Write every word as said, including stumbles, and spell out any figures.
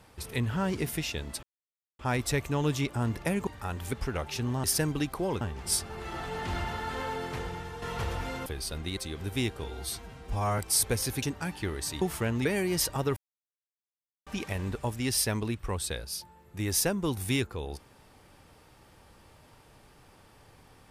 in high efficient, high technology and ergo and the production line assembly quality lines. And the of the vehicles, parts specification accuracy, friendly various other. The end of the assembly process. The assembled vehicles